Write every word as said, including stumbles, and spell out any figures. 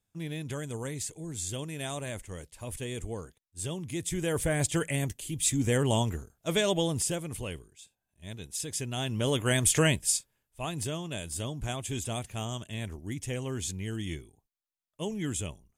Zoning in during the race or zoning out after a tough day at work, Zone gets you there faster and keeps you there longer. Available in seven flavors and in six and nine milligram strengths. Find Zone at zone pouches dot com and retailers near you. Own your Zone.